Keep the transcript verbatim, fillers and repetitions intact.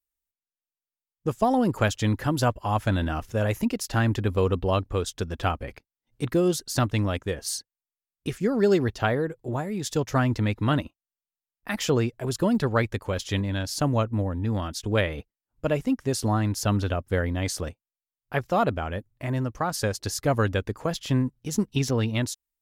The following question comes up often enough that I think it's time to devote a blog post to the topic. It goes something like this. If you're really retired, why are you still trying to make money? Actually, I was going to write the question in a somewhat more nuanced way, but I think this line sums it up very nicely. I've thought about it, and in the process discovered that the question isn't easily answered.